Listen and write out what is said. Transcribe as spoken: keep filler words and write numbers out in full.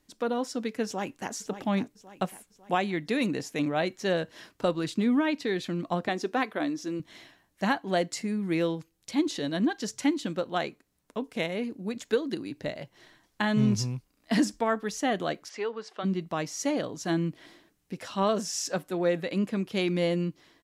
but also because, like, that's the point of why you're doing this thing, right? To publish new writers from all kinds of backgrounds. And that led to real tension. And not just tension, but like, okay, which bill do we pay? And mm-hmm. as Barbara said, like, SAIL was funded by sales. And because of the way the income came in,